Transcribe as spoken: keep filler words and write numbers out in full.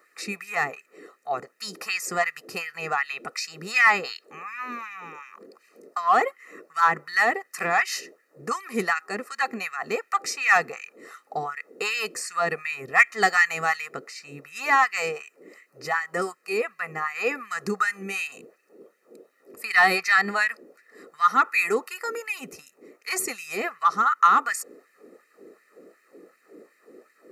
पक्षी भी आए और तीखे स्वर बिखेरने वाले पक्षी भी आए। और वार्बलर, थ्रश, दुम हिलाकर फुदकने वाले पक्षी आ गए और एक स्वर में रट लगाने वाले पक्षी भी आ गए जादव के बनाए मधुबन में। फिर आए जानवर। वहां पेड़ों की कमी नहीं थी, इसलिए वहां आ बस